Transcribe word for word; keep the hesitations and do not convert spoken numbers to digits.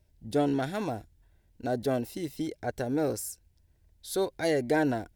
John Mahama na John Fifi Atta Mills so ayɛ Ghana